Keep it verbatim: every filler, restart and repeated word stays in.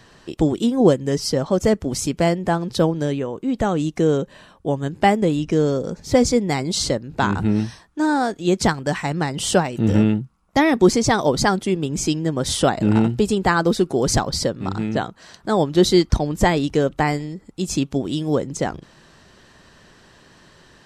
补英文的时候，在补习班当中呢，有遇到一个我们班的一个算是男神吧，嗯、那也长得还蛮帅的。嗯，当然不是像偶像剧明星那么帅啦，嗯、毕竟大家都是国小生嘛，嗯、这样。那我们就是同在一个班一起补英文这样。